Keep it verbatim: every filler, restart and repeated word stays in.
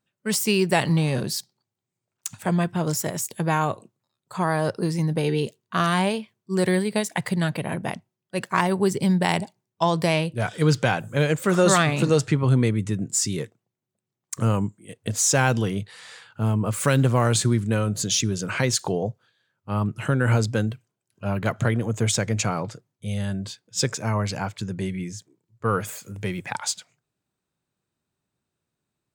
received that news from my publicist about Cara losing the baby, I literally, guys, I could not get out of bed. Like I was in bed all day. Yeah, it was bad. And for those crying. for those people who maybe didn't see it, um, it's sadly um, a friend of ours who we've known since she was in high school. Um, her and her husband uh, got pregnant with their second child, and six hours after the baby's birth, the baby passed.